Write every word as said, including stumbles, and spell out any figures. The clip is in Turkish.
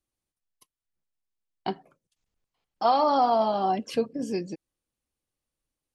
Aa, çok üzücü.